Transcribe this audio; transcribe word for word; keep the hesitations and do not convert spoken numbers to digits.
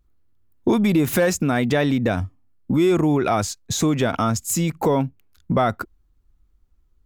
Who be the first Naija leader wey rule as soldier and still come back?